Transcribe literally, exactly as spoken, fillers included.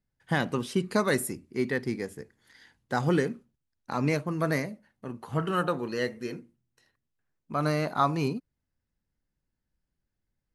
হ্যাঁ, তো শিক্ষা পাইছি, এইটা ঠিক আছে। তাহলে আমি এখন মানে ওর ঘটনাটা বলি। একদিন মানে আমি